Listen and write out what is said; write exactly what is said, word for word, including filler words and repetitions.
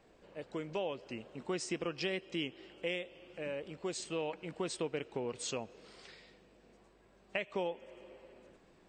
coinvolti in questi progetti e eh, in, questo, in questo percorso. Ecco,